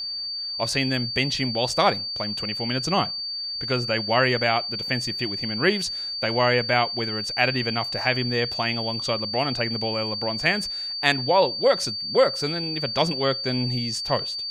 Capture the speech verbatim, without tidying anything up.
I've seen them bench him while starting, play him twenty-four minutes a night, because they worry about the defensive fit with him and Reeves. They worry about whether it's additive enough to have him there playing alongside LeBron and taking the ball out of LeBron's hands. And while it works, it works. And then if it doesn't work, then he's toast.